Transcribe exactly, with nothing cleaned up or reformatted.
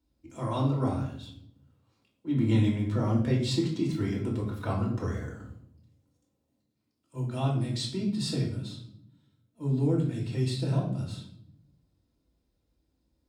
are on the rise. We begin evening prayer on page sixty-three of the Book of Common Prayer. O God, make speed to save us. O Lord, make haste to help us.